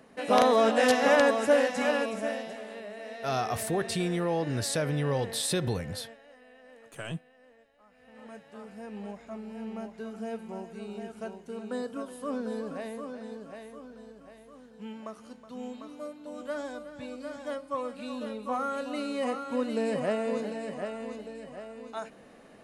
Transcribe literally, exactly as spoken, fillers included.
Uh, a fourteen-year-old and a seven-year-old siblings. Okay.